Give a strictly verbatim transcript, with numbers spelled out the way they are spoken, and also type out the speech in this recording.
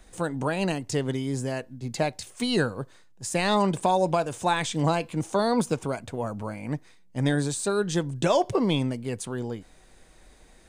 different brain activities that detect fear. The sound followed by the flashing light confirms the threat to our brain, and there's a surge of dopamine that gets released.